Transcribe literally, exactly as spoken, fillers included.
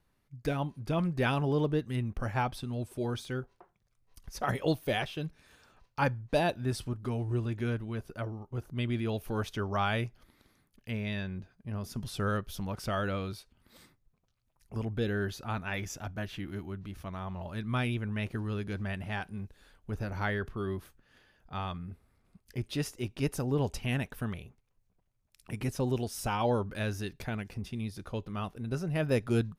dumb, dumbed down a little bit in perhaps an Old Forester. Sorry, Old Fashioned. I bet this would go really good with a, with maybe the Old Forester rye and, you know, simple syrup, some Luxardos, little bitters on ice. I bet you it would be phenomenal. It might even make a really good Manhattan with that higher proof. Um, it just, it gets a little tannic for me. It gets a little sour as it kind of continues to coat the mouth, and it doesn't have that good